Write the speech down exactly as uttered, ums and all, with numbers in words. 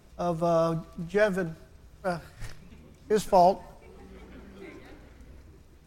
of uh, Jevin, uh, his fault.